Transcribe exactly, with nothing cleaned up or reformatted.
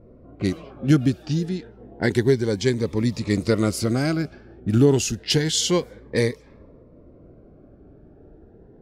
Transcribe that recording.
che gli obiettivi, anche quelli dell'agenda politica internazionale, il loro successo è